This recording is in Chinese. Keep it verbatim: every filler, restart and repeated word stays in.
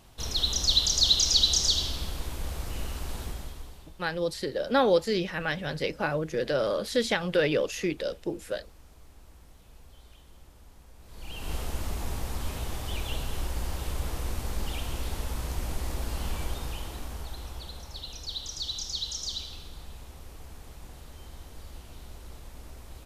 蛮多次的。那我自己还蛮喜欢这一块，我觉得是相对有趣的部分。